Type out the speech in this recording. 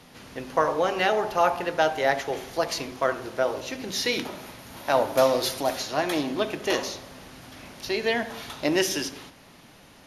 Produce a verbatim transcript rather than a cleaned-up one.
In part one, now we're talking about the actual flexing part of the bellows. You can see how a bellows flexes. I mean, look at this. See there? And this is